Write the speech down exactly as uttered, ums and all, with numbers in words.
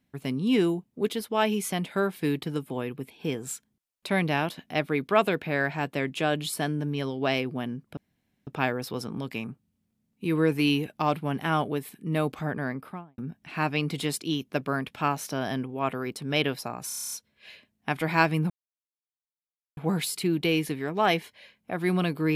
than you, which is why he sent her food to the void with his. Turned out, every brother pair had their judge send the meal away when Papyrus wasn't looking. You were the odd one out with no partner in crime, having to just eat the burnt pasta and watery tomato sauce. After having the worst two days of your life, everyone agreed